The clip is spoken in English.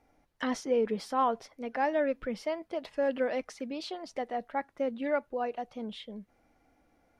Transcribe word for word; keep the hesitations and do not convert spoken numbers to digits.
As a result, the gallery presented further exhibitions that attracted Europe-wide attention.